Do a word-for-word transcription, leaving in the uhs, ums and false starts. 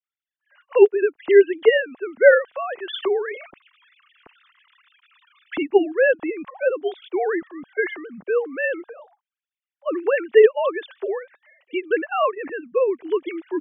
Hope it appears again to verify his story. People read the incredible story from fisherman Bill Manville. On Wednesday, August fourth, he'd been out in his boat looking for